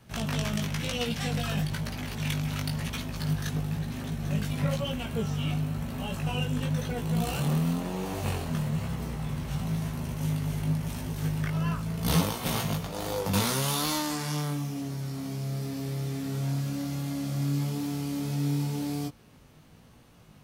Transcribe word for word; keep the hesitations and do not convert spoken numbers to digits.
Menší problém na koši, ale stále může pokračovat.